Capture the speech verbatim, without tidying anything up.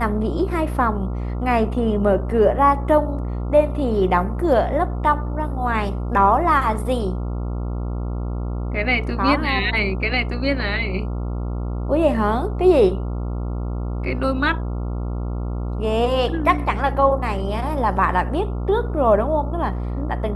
nằm nghỉ hai phòng, ngày thì mở cửa ra trong, đêm thì đóng cửa lấp trong ra ngoài. Đó là gì? Cái này tôi Khó biết không? này, cái này tôi biết này. Ủa vậy hả? Cái gì? Cái đôi mắt. Ghê, chắc chắn là câu này á, là bạn đã biết trước rồi đúng không? Tức là đã từng